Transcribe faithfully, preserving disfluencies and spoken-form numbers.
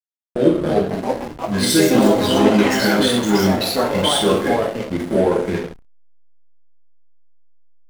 The signal is one that passes through a second circuit before it